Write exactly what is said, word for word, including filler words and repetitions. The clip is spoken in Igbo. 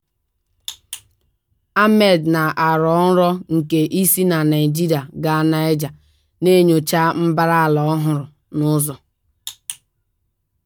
Ahmed na-arọ nrọ nke isi na Naịjirịa gaa Niger na-enyocha mbara ala ọhụrụ n'ụzọ